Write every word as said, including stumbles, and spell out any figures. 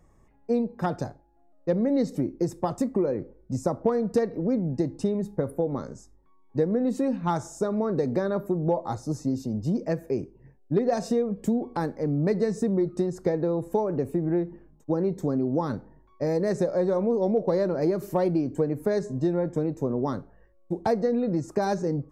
In Qatar, the ministry is particularly disappointed with the team's performance. The ministry has summoned the Ghana Football Association (G F A) leadership to an emergency meeting scheduled for the February twenty twenty-one. And that's a Friday, twenty-first January twenty twenty-one, to urgently discuss and